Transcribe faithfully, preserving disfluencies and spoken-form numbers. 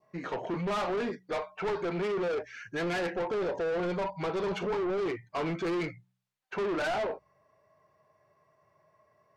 ขอบคุณมากเว้ยเราช่วยเต็มที่เลยยังไงโปเต้กับโฟมันต้องมันก็ต้องช่วยเว้ยเอาจริงๆช่วยอยู่แล้ว